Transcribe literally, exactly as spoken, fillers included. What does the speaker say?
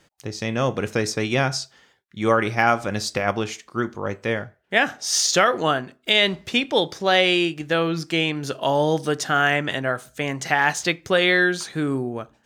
They say no, but if they say yes, you already have an established group right there. Yeah, start one. And people play those games all the time and are fantastic players who